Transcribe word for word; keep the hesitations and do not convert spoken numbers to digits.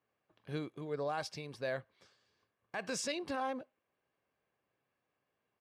who, who were the last teams there. At the same time,